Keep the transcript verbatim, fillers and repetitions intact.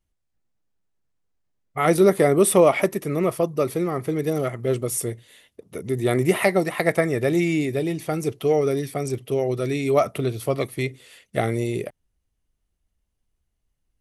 عايز اقول لك يعني، بص، هو حته ان انا افضل فيلم عن فيلم دي انا ما بحبهاش، بس د- د- يعني دي حاجه ودي حاجه تانية. ده ليه ده ليه الفانز بتوعه، ده ليه الفانز بتوعه، ده ليه وقته اللي تتفرج فيه يعني.